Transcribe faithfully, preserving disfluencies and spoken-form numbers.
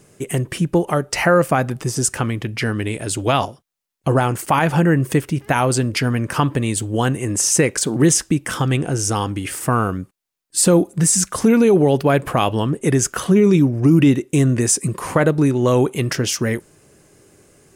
and people are terrified that this is coming to Germany as well. Around five hundred fifty thousand German companies, one in six, risk becoming a zombie firm. So this is clearly a worldwide problem. It is clearly rooted in this incredibly low interest rate.